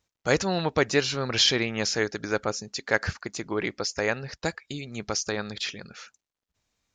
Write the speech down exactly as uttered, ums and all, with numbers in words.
Поэтому мы поддерживаем расширение Совета Безопасности как в категории постоянных, так и непостоянных членов.